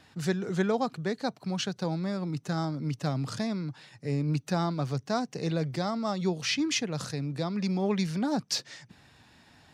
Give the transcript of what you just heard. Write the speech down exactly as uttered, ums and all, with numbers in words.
ולא רק בקאפ, כמו שאתה אומר, מטעמכם, מטעם הוות"ת, אלא גם היורשים שלכם, גם לימור לבנת.